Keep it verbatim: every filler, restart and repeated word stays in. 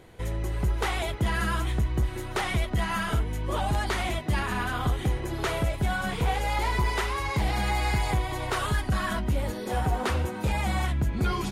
Lay it down, lay it down, oh, lay it down. Lay your head on my pillow, yeah. New